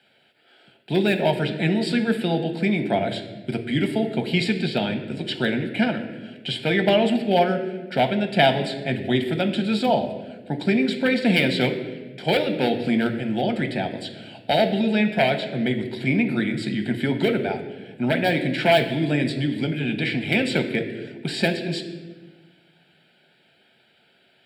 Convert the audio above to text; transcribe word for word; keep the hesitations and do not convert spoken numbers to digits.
Blueland offers endlessly refillable cleaning products with a beautiful, cohesive design that looks great on your counter. Just fill your bottles with water, drop in the tablets, and wait for them to dissolve. From cleaning sprays to hand soap, toilet bowl cleaner, and laundry tablets, all Blueland products are made with clean ingredients that you can feel good about. And right now you can try Blueland's new limited edition hand soap kit with scents and